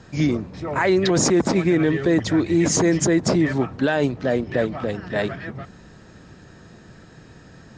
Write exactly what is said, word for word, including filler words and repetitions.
kini hayi incosi yethi kini mfethu i sensitive blind blind blind blind blind